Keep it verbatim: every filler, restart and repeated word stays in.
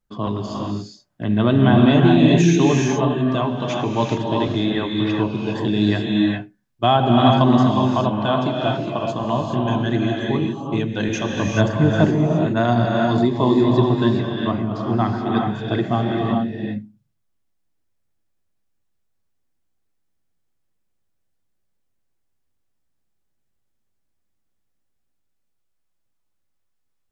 خالص خالص. إنما المعماري الشغل الشغل بتاعه التشطيبات الخارجية والتشطيبات الداخلية. بعد ما أنا أخلص المرحلة بتاعتي بتاعت الخرسانات، المعماري بيدخل بيبدأ يشطب داخلي وخارجي، فده وظيفة ودي وظيفة تانية، كل واحد مسؤول عن حاجات مختلفة عن التاني.